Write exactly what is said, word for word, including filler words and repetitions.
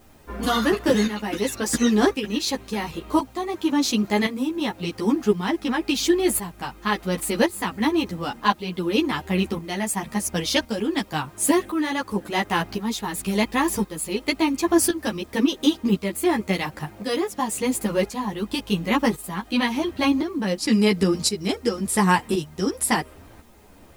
Novel corona virus पसरू न देणे शक्य आहे. खोकताना किंवा शिंकताना नेहमी आपले तोंड रुमाल किंवा टिश्यूने झाका. हात वरचेवर साबणाने धुवा. आपले डोळे, नाक आणि तोंडाला सारखा स्पर्श करू नका. जर कुणाला खोकला, ताप किंवा श्वास घ्यायला त्रास होत असेल तर त्यांच्यापासून कमीत कमी एक मीटरचे अंतर राखा. गरज भासल्यास जवळच्या आरोग्य केंद्रावर जा किंवा हेल्पलाईन नंबर शून्य दोन शून्य दोन सहा एक दोन सात